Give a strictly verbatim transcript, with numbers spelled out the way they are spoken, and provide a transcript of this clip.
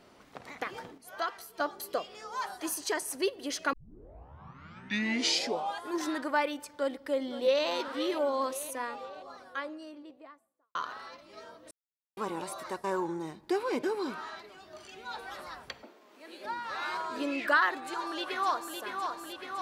Так, стоп, стоп, стоп. Ты сейчас выбьешь кому... И еще. Нужно говорить только левиоса, а не левиоса. Варя, раз ты такая умная, давай, давай. Вингардиум левиоса.